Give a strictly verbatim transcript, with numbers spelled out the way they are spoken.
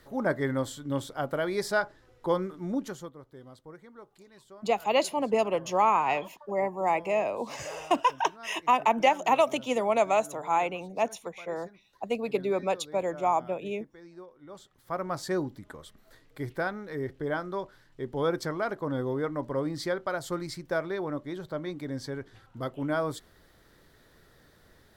Jeff, I just want to be able to drive wherever I go. I, I'm definitely. I don't think either one of us are hiding. That's for sure. I think we could do a much better job, don't you? Los farmacéuticos que están eh, esperando eh, poder charlar con el gobierno provincial para solicitarle, bueno, que ellos también quieren ser vacunados.